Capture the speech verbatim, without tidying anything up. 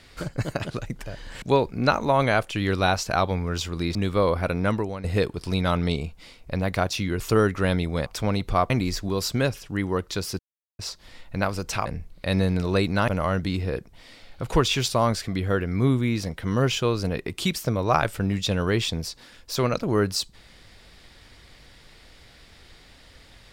I like that. Well, not long after your last album was released, Nouveau had a number one hit with Lean On Me, and that got you your third Grammy win. twenty pop nineties, Will Smith reworked Just a This, and that was a top ten. And then in the late nineties, an R and B hit. Of course, your songs can be heard in movies and commercials, and it, it keeps them alive for new generations. So in other words,